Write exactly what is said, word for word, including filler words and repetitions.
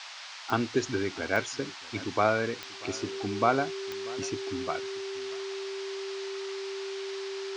antes de declararse, y tu Padre que circunvala y circunvala.